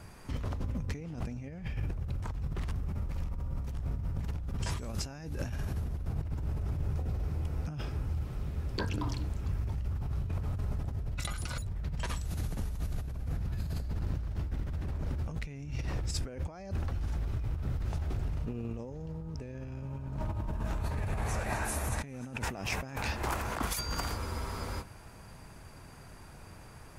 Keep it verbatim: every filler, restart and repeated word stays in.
Okay, nothing here. Let's go outside. Oh. Okay, it's very quiet. Hello there. Okay, another flashback.